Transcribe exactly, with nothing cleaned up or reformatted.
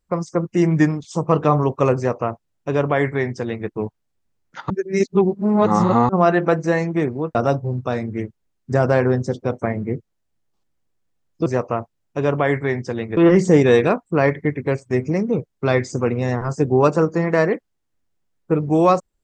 कम से कम तीन दिन सफर का हम लोग का लग जाता अगर बाई ट्रेन चलेंगे तो। ये तो हाँ वक्त हाँ। हमारे बच जाएंगे, वो ज्यादा घूम पाएंगे, ज्यादा एडवेंचर कर पाएंगे तो जाता। अगर बाई ट्रेन चलेंगे तो यही सही रहेगा, फ्लाइट के टिकट्स देख लेंगे, फ्लाइट से बढ़िया यहाँ से गोवा चलते हैं डायरेक्ट। फिर गोवा